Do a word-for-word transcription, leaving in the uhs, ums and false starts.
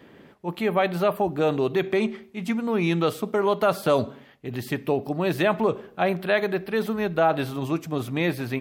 o que vai desafogando o DEPEN e diminuindo a superlotação. Ele citou como exemplo a entrega de três unidades nos últimos meses em